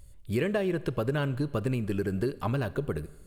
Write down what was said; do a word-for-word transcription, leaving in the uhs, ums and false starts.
இரண்டாயிரத்து பதினான்கு பதினைந்திலிருந்து அமலாக்கப்படுது.